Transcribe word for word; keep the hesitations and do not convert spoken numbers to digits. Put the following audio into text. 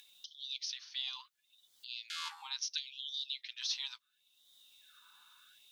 makes you feel, and when it's done, you can just hear the